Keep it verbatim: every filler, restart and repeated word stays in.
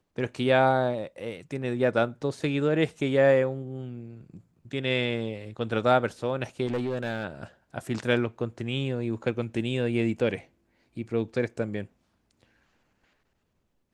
Pero es que ya eh, tiene ya tantos seguidores que ya es un... Tiene contratadas personas que le ayudan a, a filtrar los contenidos y buscar contenido y editores y productores también.